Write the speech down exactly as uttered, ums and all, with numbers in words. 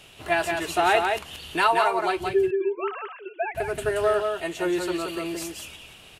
passenger side. Now what I would like to do is the trailer and show you some of the things